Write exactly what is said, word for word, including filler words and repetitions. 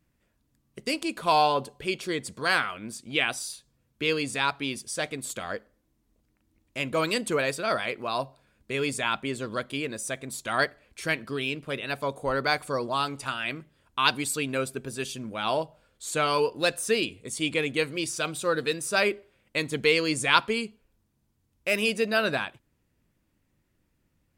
I think he called Patriots-Browns, yes, Bailey Zappe's second start. And going into it, I said, all right, well, Bailey Zappe is a rookie in his second start. Trent Green played N F L quarterback for a long time, obviously knows the position well. So let's see, is he going to give me some sort of insight into Bailey Zappe? And he did none of that.